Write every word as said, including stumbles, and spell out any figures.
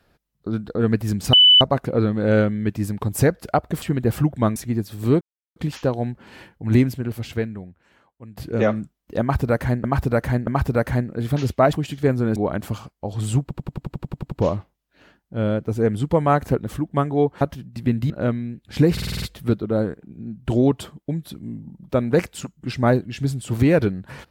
oder mit diesem also äh, mit diesem Konzept abgeführt, mit der Flugmangel. Es geht jetzt wirklich darum, um Lebensmittelverschwendung. Und ähm, ja. er machte da kein, er machte da kein, er machte da kein, also ich fand das Beispielstück werden, sondern so einfach auch super, äh, dass er im Supermarkt halt eine Flugmango hat, die, wenn die ähm, schlecht wird oder droht, um dann weggeschmissen zu werden,